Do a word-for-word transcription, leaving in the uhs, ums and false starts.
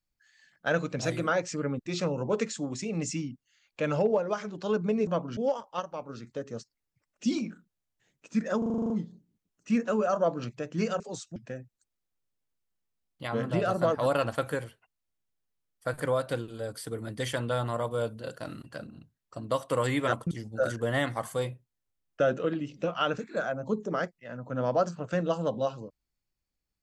انا كنت مسجل ايوه. معاه اكسبيرمنتيشن وروبوتكس وسي ان سي. كان هو لوحده طالب مني اربع بروجكتات، اربع بروجكتات يا اسطى. كتير، كتير قوي، كتير قوي. اربع بروجكتات ليه؟ اربع اسبوع يا عم ده ليه ده كان اربع؟ حوار. انا فاكر فاكر وقت الاكسبيرمنتيشن ده، يا نهار ابيض، كان كان كان ضغط رهيب. انا كنتش ما كنتش بنام حرفيا. انت هتقول لي طب على فكره انا كنت معاك، يعني كنا مع بعض حرفيا لحظه بلحظه.